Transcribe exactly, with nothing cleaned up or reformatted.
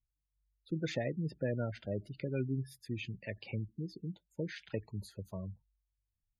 Zu unterscheiden ist bei einer Streitigkeit allerdings zwischen Erkenntnis- und Vollstreckungsverfahren.